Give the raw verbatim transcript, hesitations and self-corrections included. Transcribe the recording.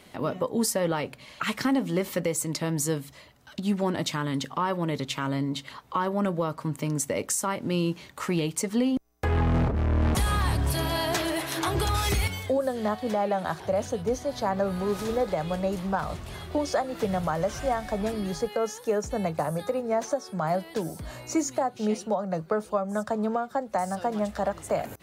network, but also like I kind of live for this in terms of you want a challenge. I wanted a challenge. I want to work on things that excite me creatively. Unang nakilalang aktres sa Disney Channel movie na Lemonade Mouth, kung saan ipinamalas niya ang kanyang musical skills na nagamit rin niya sa Smile two. Si Scott mismo ang nag-perform ng kanyang mga kanta ng kanyang karakter.